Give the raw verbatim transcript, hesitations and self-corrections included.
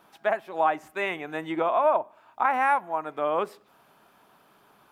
specialized thing, and then you go, oh, I have one of those.